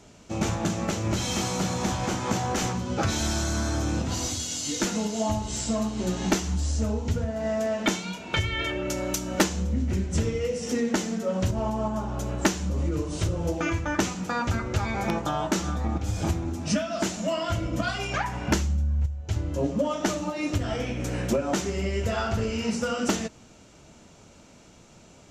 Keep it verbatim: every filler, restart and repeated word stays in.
Want something so bad, you can taste it in the heart of your soul. Just one bite, a one lonely night, well, big I please the